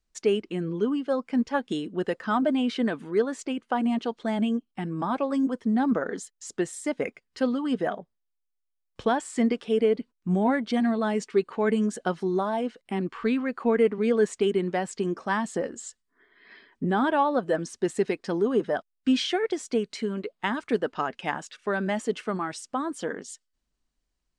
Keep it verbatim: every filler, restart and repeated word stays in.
estate in Louisville, Kentucky, with a combination of real estate financial planning and modeling with numbers specific to Louisville, plus syndicated, more generalized recordings of live and pre-recorded real estate investing classes. Not all of them specific to Louisville. Be sure to stay tuned after the podcast for a message from our sponsors.